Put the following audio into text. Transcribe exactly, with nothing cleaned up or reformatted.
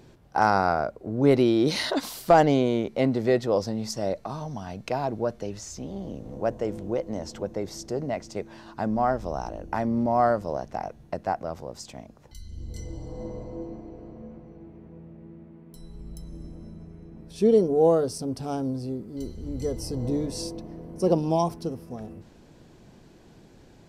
uh, witty, funny individuals, and you say, oh my God, what they've seen, what they've witnessed, what they've stood next to. I marvel at it. I marvel at that, at that level of strength. Shooting wars, sometimes you, you, you get seduced. It's like a moth to the flame.